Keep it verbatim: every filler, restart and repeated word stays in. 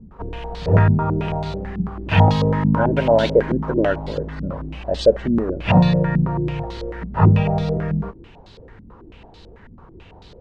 I'm gonna like it with the marker, so that's up to you.